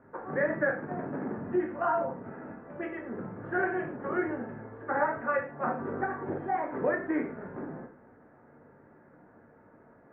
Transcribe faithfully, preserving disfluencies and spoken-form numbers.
Wählte die Frau mit dem schönen grünen Smaragdhalsband. Das ist schön. Holt sie!